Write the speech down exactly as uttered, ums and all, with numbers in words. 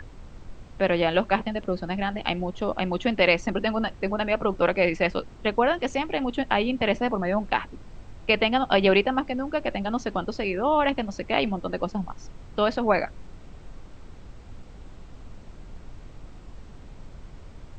pero ya en los castings de producciones grandes hay mucho, hay mucho interés. Siempre tengo una, tengo una amiga productora que dice eso. Recuerden que siempre hay mucho, hay intereses por medio de un casting. Que tengan, y ahorita más que nunca, que tengan no sé cuántos seguidores, que no sé qué, hay un montón de cosas más. Todo eso juega.